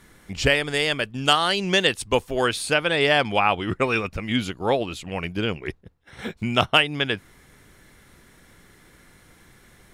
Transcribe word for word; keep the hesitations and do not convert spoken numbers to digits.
J M and the A M at nine minutes before seven a m Wow, we really let the music roll this morning, didn't we? Nine minutes.